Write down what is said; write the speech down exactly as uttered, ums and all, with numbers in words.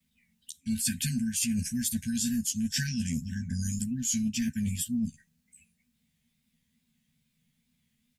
In September, she enforced the president's neutrality order during the Russo-Japanese War.